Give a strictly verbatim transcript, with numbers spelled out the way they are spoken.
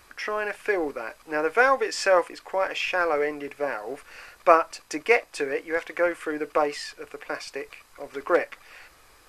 trying to fill that. Now the valve itself is quite a shallow ended valve, but to get to it you have to go through the base of the plastic of the grip.